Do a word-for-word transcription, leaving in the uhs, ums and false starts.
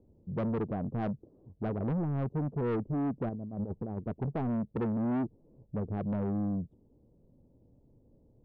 ดำเนินการครับหลากหลายเรื่องราวเช่นเคยที่จะนำมาบอกกล่าวกับคุณฟังตรงนี้นะครับใน